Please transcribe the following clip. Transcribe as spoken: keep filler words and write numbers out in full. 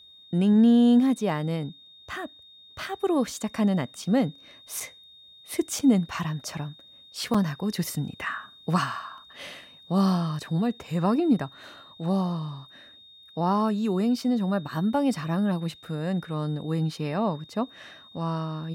닝닝하지 않은 팝, 팝으로 시작하는 아침은 스, 스치는 바람처럼 시원하고 좋습니다. 와, 와, 정말 대박입니다. 와, 와, 이 오행시는 정말 만방의 자랑을 하고 싶은 그런 오행시예요. 그렇죠? 와,